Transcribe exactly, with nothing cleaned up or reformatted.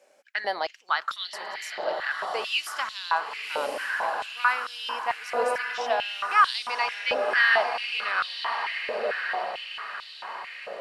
and then like live concerts and stuff like that. But they used to have um, Riley that was hosting a show. Yeah, I mean, I think that, you know,